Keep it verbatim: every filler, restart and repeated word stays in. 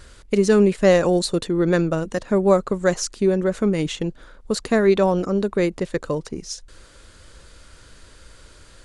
It is only fair also to remember that her work of rescue and reformation was carried on under great difficulties.